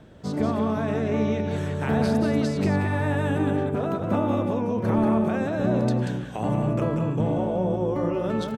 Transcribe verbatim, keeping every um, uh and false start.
Sky as they scan the purple carpet on the moorlands.